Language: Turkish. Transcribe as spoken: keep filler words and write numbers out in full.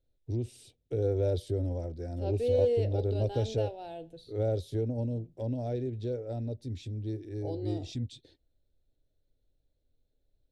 Rus e, versiyonu vardı, yani Rus Tabii o hatunları Natasha dönemde vardır. versiyonu, onu onu ayrıca anlatayım şimdi, e, bir Onu işim ç-